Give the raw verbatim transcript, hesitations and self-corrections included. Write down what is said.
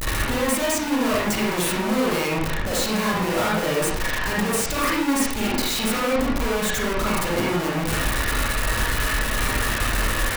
The uncertainty warranty was rewarding, but she had no others, and with stockingless feet she followed the poor straw cotton inland.